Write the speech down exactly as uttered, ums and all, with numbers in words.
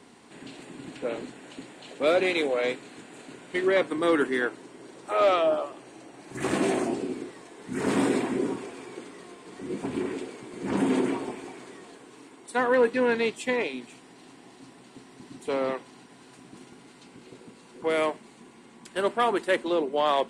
So, but anyway, let me rev the motor here. Uh, it's not really doing any change. So, well, it'll probably take a little while